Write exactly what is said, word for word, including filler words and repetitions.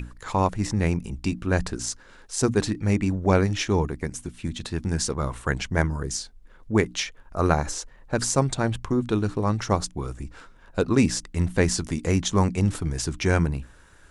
carve his name in deep letters so that it may be well insured against the fugitiveness of our French memories, which, alas, have sometimes proved a little untrustworthy, at least in face of the age-long infamies of Germany.